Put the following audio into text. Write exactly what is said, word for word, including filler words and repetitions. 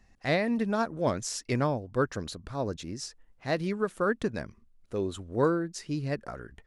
And not once in all Bertram's apologies had he referred to them, those words he had uttered.